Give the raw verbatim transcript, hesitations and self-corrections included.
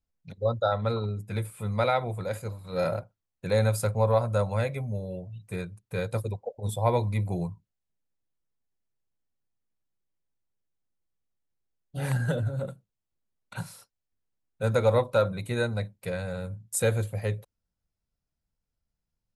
لو انت عمال تلف في الملعب وفي الاخر آه، تلاقي نفسك مره واحده مهاجم وتاخد الكوره من صحابك وتجيب جون. انت جربت قبل كده انك آه، تسافر في حته